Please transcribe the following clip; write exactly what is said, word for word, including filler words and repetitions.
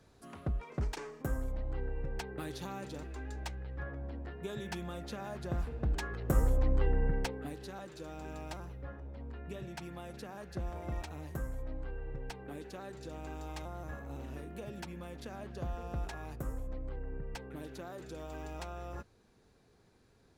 My charger, girl, you be my charger. My charger, girl, you be my charger. My charger, girl, you be my charger. My charger.